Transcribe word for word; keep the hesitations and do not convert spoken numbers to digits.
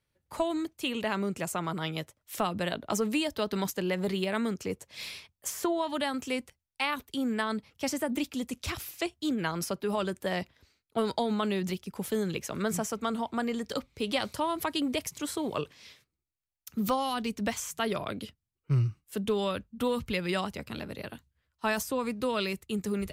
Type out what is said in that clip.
Kom till det här muntliga sammanhanget förberedd. Alltså vet du att du måste leverera muntligt. Sov ordentligt, ät innan, kanske så här, drick lite kaffe innan så att du har lite, om, om man nu dricker koffein liksom, men så, här, så att man, har, man är lite uppiggad. Ta en fucking Dextrosol. Var ditt bästa jag. Mm. För då, då upplever jag att jag kan leverera. Har jag sovit dåligt, inte hunnit